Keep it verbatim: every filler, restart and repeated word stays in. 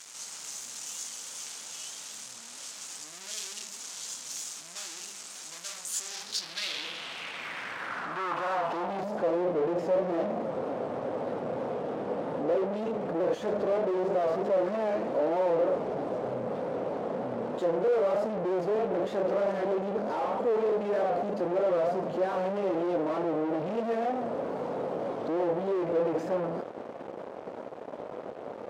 दो हजार तेईस का ये प्रेडिक्शन है। दैनिक नक्षत्र बेज राशि पर है और चंद्र राशि बेजोड़ नक्षत्र है, लेकिन आपको यदि आपकी चंद्र राशि क्या है ये मालूम नहीं है तो भी ये प्रेडिक्शन